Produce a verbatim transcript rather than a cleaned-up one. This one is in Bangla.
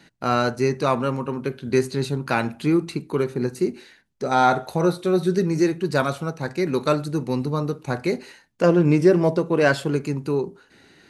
আহ, যেহেতু আমরা মোটামুটি একটা ডেস্টিনেশন কান্ট্রিও ঠিক করে ফেলেছি। তো আর খরচ টরচ যদি নিজের একটু জানাশোনা থাকে, লোকাল যদি বন্ধু বান্ধব থাকে, তাহলে নিজের মতো করে আসলে কিন্তু